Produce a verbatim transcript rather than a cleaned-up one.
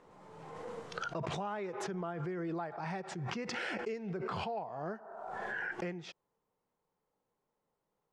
apply it to my very life. I had to get in the car and